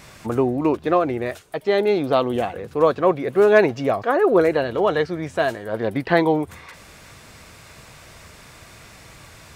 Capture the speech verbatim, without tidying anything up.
မလိုဘူးလို့ကျွန်တော်အနေနဲ့အကျဉ်းမြင့်ယူစားလို့ရတယ်ဆိုတော့ကျွန်တော်ဒီအတွင်းကန်းနေကြည့်အောင်ကားနဲ့ဝင်လိုက်တာနဲ့လုံးဝလက်ဆူရီစန့်နေဗျာဒီထိုင်ကုန်